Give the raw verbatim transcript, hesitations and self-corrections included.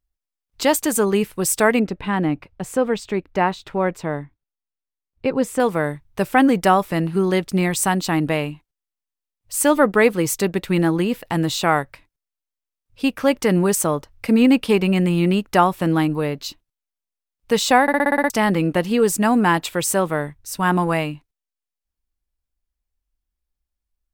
Just as Elif was starting to panic, a silver streak dashed towards her. It was Silver, the friendly dolphin who lived near Sunshine Bay. Silver bravely stood between Elif and the shark. He clicked and whistled, communicating in the unique dolphin language. The shark, understanding that he was no match for Silver, swam away.